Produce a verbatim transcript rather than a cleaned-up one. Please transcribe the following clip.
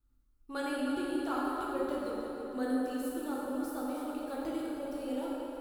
మన ఇంటిని తాకట్టు పెట్టొద్దు. మనం తీసుకున్న అప్పును సమయానికి కట్టలేకపోతే ఎలా?